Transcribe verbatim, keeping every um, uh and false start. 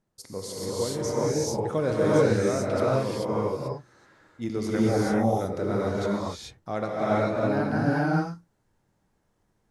Los frijoles, frijoles le dicen, ¿verdad? Y los remojo durante la noche. Ahora para la banana,